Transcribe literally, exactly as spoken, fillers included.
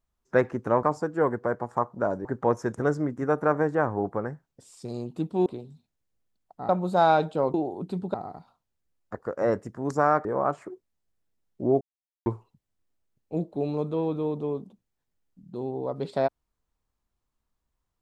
espectral calça de jogo para ir para faculdade, que pode ser transmitido através da roupa, né? Sim, tipo. Acaba usar jogo. Tipo. É, tipo usar, eu acho, o, O cúmulo do, do, do, do abestalhamento.